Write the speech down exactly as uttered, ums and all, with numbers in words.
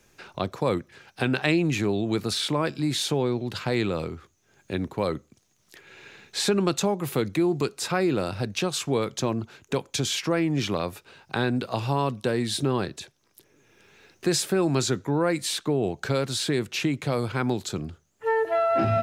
I quote, "an angel with a slightly soiled halo," end quote. Cinematographer Gilbert Taylor had just worked on Doctor Strangelove and A Hard Day's Night. This film has a great score, courtesy of Chico Hamilton.